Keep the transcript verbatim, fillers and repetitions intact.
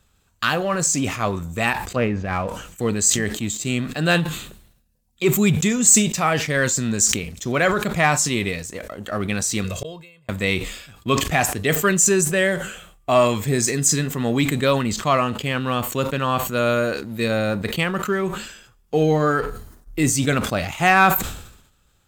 I want to see how that plays out for the Syracuse team. And then if we do see Taj Harrison in this game, to whatever capacity it is, are we going to see him the whole game? Have they looked past the differences there of his incident from a week ago when he's caught on camera flipping off the the, the camera crew? Or is he going to play a half?